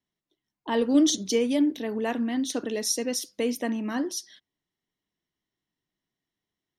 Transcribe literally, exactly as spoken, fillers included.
Alguns jeien regularment sobre les seves pells d'animals